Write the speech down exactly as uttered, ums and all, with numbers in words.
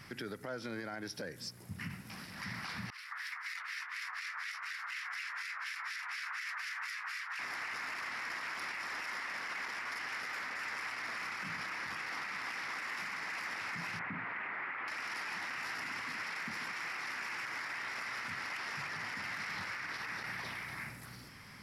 To the President of the United States.